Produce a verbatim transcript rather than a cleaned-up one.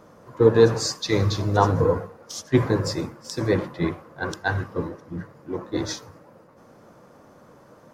Rodents change in number, frequency, severity, and anatomical location.